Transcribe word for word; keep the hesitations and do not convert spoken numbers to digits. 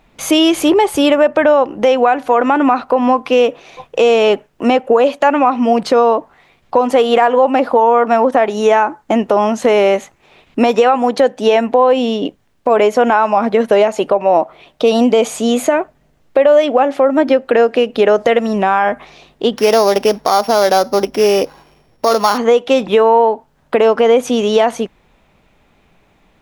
Sí, sí me sirve, pero de igual forma nomás como que eh, me cuesta nomás mucho conseguir algo mejor, me gustaría, entonces me lleva mucho tiempo y por eso nada más yo estoy así como que indecisa, pero de igual forma yo creo que quiero terminar y quiero ver qué pasa, ¿verdad? Porque por más de que yo creo que decidí así